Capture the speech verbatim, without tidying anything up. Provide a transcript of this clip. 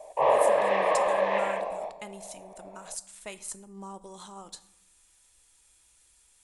It's a limit to go mad about anything with a masked face and a marble heart.